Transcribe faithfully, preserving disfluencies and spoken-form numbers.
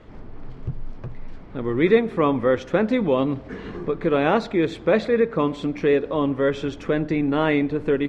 Now we're reading from verse twenty-one, but could I ask you especially to concentrate on verses twenty-nine to thirty-four?